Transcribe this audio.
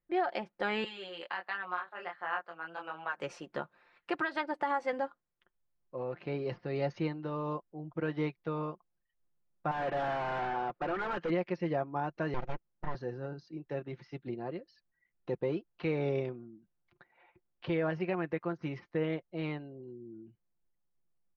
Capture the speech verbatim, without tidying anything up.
Yo estoy acá nomás relajada tomándome un matecito. ¿Qué proyecto estás haciendo? Ok, estoy haciendo un proyecto para, para una materia que se llama Taller de Procesos Interdisciplinarios, T P I, que, que básicamente consiste en,